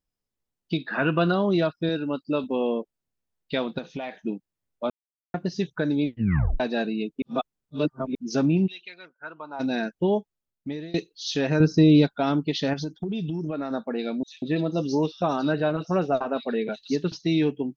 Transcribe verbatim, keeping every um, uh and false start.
कि घर बनाऊं या फिर मतलब अ, क्या बोलता है फ्लैट लूं। और यहाँ पे सिर्फ कन्वीनियंस आ जा रही है कि बा- मतलब जमीन लेके अगर घर बनाना है तो मेरे शहर से या काम के शहर से थोड़ी दूर बनाना पड़ेगा मुझे मुझे मतलब रोज का आना जाना थोड़ा ज्यादा पड़ेगा। ये तो सही हो तुम।